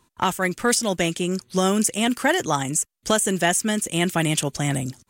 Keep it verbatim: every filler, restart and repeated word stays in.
offering personal banking, loans, and credit lines, plus investments and financial planning.